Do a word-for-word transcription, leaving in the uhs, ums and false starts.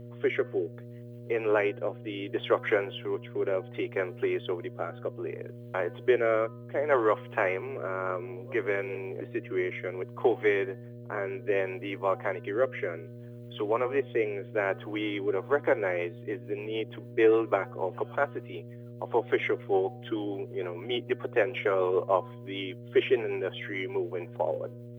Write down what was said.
Fisherfolk in light of the disruptions which would have taken place over the past couple of years. Uh, it's been a kind of rough time um, given the situation with COVID and then the volcanic eruption. So one of the things that we would have recognized is the need to build back our capacity of our fisherfolk to, you know, meet the potential of the fishing industry moving forward.